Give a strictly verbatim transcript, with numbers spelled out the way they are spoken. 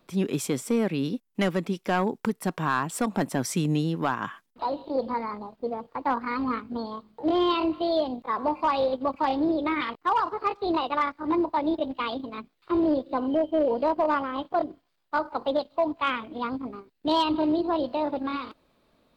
ที่อยู่เอเชียเสรีในวันที่เก้าพฤษภาคมสองพันยี่สิบสี่นี้ว่าไอ้ซีนเท่านั้นแหละคือแบบเขาเจ้าหาหาแม่แม่นซีนก็บ่ค่อยบ่ค่อยมีมากเขาบอกเขาทักซีนไหนก็ว่าเขามันบ่ค่อยมีเป็นไกลหั่นนะอันนี้ก็บ่ฮู้เด้อเพราะว่าหลายคนเขาก็ไปเฮ็ดโครงการอีหยังหั่นน่ะแม่นเพิ่นมีโพลิเตอร์เพิ่นมา